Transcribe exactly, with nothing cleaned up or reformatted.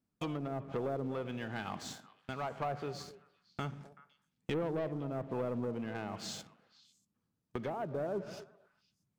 them enough to let them live in your house. Isn't that right, Prices? Huh? You don't love them enough to let them live in your house. But God does.